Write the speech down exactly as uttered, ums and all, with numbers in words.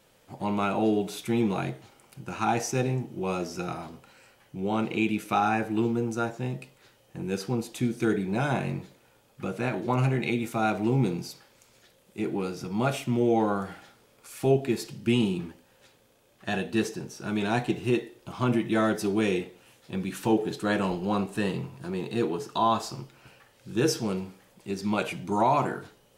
on my old Streamlight. The high setting was um, one eighty-five lumens, I think, and this one's two thirty-nine, but that one eighty-five lumens, it was a much more focused beam at a distance. I mean, I could hit a hundred yards away and be focused right on one thing. I mean, it was awesome. This one is much broader